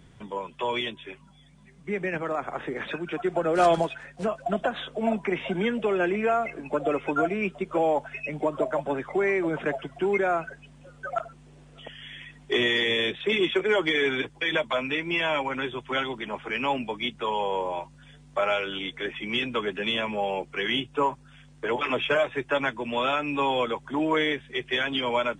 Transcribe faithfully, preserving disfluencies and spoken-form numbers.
¿Todo bien, sí? Bien, bien, es verdad. Hace, hace mucho tiempo no hablábamos. ¿No, ¿Notas un crecimiento en la liga en cuanto a lo futbolístico, en cuanto a campos de juego, infraestructura? Eh, sí, yo creo que después de la pandemia, bueno, eso fue algo que nos frenó un poquito para el crecimiento que teníamos previsto, pero bueno, ya se están acomodando los clubes. Este año van a